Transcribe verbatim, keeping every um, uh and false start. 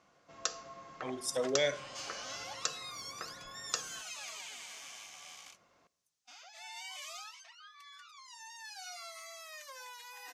السواق